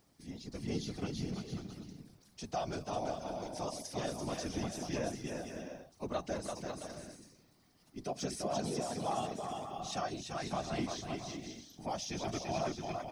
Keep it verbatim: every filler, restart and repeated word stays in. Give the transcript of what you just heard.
Wiedź rodziny. Czytamy o ojcostwie, o macierzyństwie, o braterstwie. I to przesłanie słowa siaj najważniejsze. Właśnie, żeby Polak